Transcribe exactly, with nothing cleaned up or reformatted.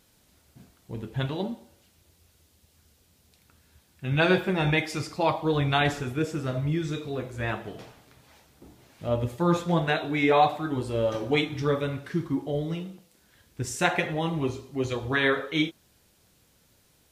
with the pendulum. And another thing that makes this clock really nice is this is a musical example. Uh, the first one that we offered was a weight-driven cuckoo only. The second one was, was a rare eight.